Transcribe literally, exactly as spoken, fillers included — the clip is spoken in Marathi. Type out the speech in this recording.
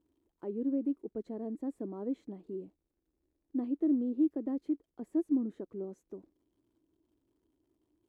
आयुर्वेदिक उपचारांचा समावेश नाहीये. नाहीतर मीही कदाचित असंच म्हणू शकलो असतो.